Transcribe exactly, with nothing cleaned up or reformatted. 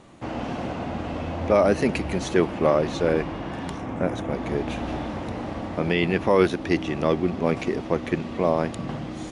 but I think it can still fly, so that's quite good. I mean, if I was a pigeon, I wouldn't like it if I couldn't fly.